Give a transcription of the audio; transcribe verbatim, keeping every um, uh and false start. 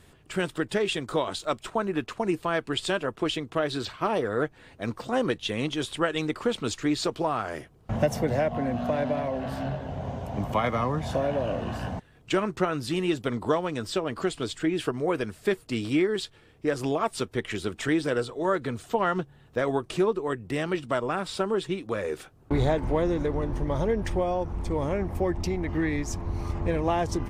Transportation costs up twenty to twenty-five percent are pushing prices higher, and climate change is threatening the Christmas tree supply. That's what happened in five hours. In five hours? Five hours. John Pranzini has been growing and selling Christmas trees for more than fifty years. He has lots of pictures of trees at his Oregon farm that were killed or damaged by last summer's heat wave. We had weather that went from one hundred twelve to one hundred fourteen degrees, and it lasted